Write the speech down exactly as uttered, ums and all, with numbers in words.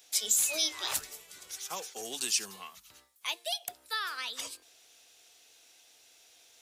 She's sleeping. How old is your mom? I think five.